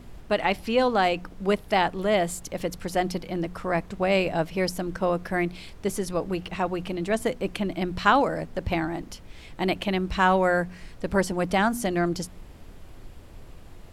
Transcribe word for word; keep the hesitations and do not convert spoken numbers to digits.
But I feel like with that list, if it's presented in the correct way of here's some co-occurring, this is what we how we can address it, it can empower the parent, and it can empower the person with Down syndrome to